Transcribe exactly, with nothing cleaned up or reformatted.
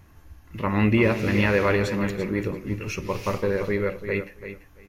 Ramón Díaz venía de varios años de olvido, incluso por parte de River Plate.